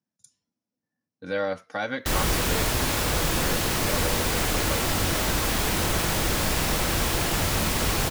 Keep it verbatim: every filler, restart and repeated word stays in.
There are private conservation